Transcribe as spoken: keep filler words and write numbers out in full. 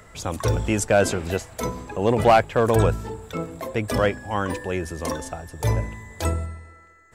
or something. But these guys are just a little black turtle with big bright orange blazes on the sides of the head.